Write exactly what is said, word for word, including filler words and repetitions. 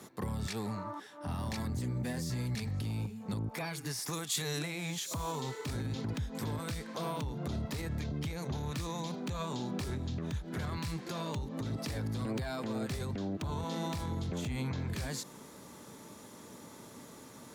в прозу, а он тебе синяки. Но каждый случай лишь опыт, твой опыт. И таких будут толпы, прям толпы тех, кто говорил очень красиво.